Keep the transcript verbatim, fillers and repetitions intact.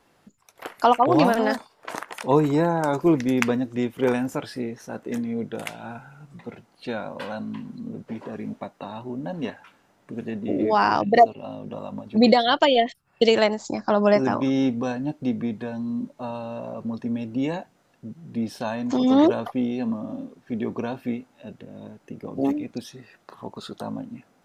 Kalau kamu gimana? Wah, oh iya, aku lebih banyak di freelancer sih saat ini udah berjalan lebih dari empat tahunan ya bekerja di Wow, berat freelancer. Ah, udah lama juga bidang sih. apa ya freelance-nya kalau boleh tahu? Lebih banyak di bidang eh, multimedia, desain, Hmm. fotografi, sama videografi. Ada tiga objek itu sih fokus utamanya.